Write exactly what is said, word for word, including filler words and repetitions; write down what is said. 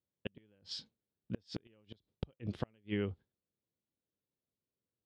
to do this. This, you know, just put in front of you